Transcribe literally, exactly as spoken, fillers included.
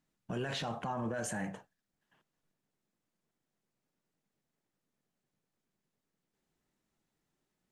ما اقولكش على الطعم بقى ساعتها.